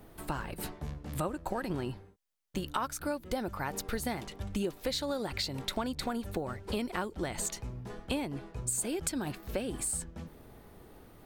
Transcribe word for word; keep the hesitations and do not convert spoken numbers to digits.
five. Vote accordingly. The Ox Grove Democrats present the official election twenty twenty-four in-out list. In, say it to my face.